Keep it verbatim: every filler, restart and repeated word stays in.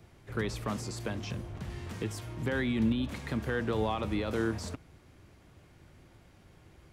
race front suspension. It's very unique compared to a lot of the other